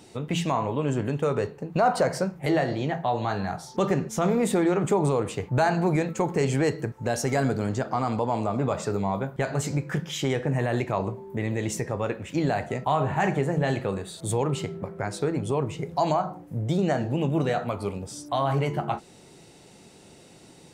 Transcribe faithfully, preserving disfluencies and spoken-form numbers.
Pişman oldun, üzüldün, tövbe ettin. Ne yapacaksın? Helalliğini alman lazım. Bakın samimi söylüyorum, çok zor bir şey. Ben bugün çok tecrübe ettim. Derse gelmeden önce anam babamdan bir başladım abi. Yaklaşık bir kırk kişiye yakın helallik aldım. Benim de liste kabarıkmış. İlla ki abi herkese helallik alıyorsun. Zor bir şey. Bak ben söyleyeyim, zor bir şey. Ama dinen bunu burada yapmak zorundasın. Ahirete ak